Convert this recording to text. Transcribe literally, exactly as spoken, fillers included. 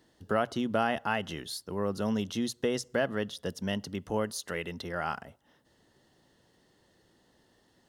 Brought to you by iJuice, the world's only juice-based beverage that's meant to be poured straight into your eye.